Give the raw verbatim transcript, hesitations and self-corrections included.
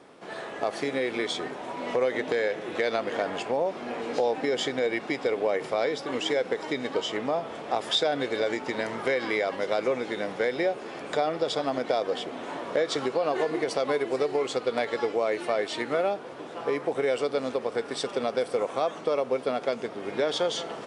Αυτή είναι η λύση. Πρόκειται για ένα μηχανισμό ο οποίος είναι repeater Wi-Fi, στην ουσία επεκτείνει το σήμα, αυξάνει δηλαδή την εμβέλεια, μεγαλώνει την εμβέλεια, κάνοντας αναμετάδοση. Έτσι λοιπόν, ακόμη και στα μέρη που δεν μπορούσατε να έχετε Wi-Fi σήμερα ή που χρειαζόταν να τοποθετήσετε ένα δεύτερο hub, τώρα μπορείτε να κάνετε τη δουλειά σας